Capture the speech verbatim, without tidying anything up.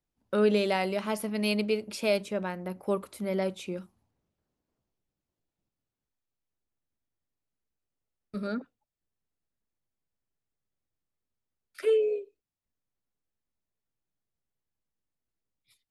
Öyle ilerliyor. Her seferinde yeni bir şey açıyor bende. Korku tüneli açıyor. Hı hı.